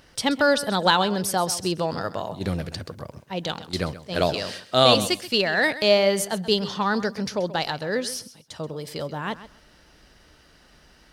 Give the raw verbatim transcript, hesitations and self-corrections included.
tempers and allowing themselves to be vulnerable. You don't have a temper problem. I don't. You don't Thank at all. You. Um, Basic fear is of being harmed or controlled by others. I totally feel that.